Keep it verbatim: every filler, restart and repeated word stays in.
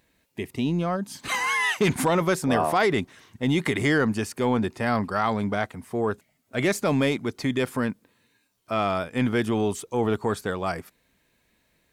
fifteen yards in front of us, and wow. they were fighting. And you could hear them just going to town, growling back and forth. I guess they'll mate with two different uh, individuals over the course of their life.